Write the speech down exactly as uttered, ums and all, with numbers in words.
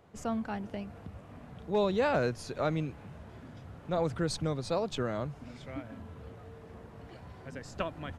song kind of thing. Well, yeah, it's, I mean, not with Chris Novoselic around. That's right. As I stomp my